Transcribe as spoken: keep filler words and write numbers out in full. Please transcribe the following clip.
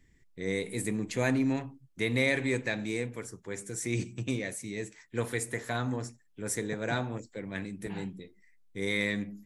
Eh, es de mucho ánimo, de nervio también, por supuesto, sí, así es. Lo festejamos, lo celebramos permanentemente. Eh,